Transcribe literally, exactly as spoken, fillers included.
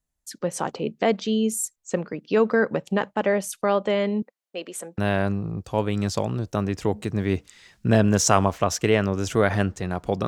with sauteed veggies, some Greek yogurt with nut butter swirled in, maybe some... Nej, tar vi ingen sån, utan det är tråkigt när vi nämner samma flaskor igen, och det tror jag har hänt i den här podden.